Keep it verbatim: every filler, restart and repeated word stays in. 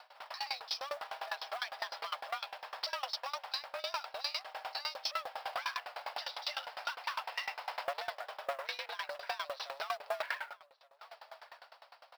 ain't true. That's right, that's my problem. Tell us, Smoke, back me up, will you? It ain't true, right? Just chill the fuck out, man. Remember, Marie likes fellas, so don't put